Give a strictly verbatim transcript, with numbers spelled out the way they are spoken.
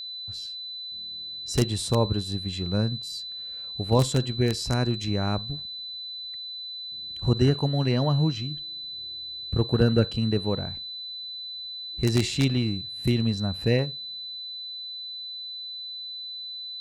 Sede sóbrios e vigilantes, o vosso adversário, o diabo, rodeia como um leão a rugir, procurando a quem devorar. Resisti-lhe firmes na fé,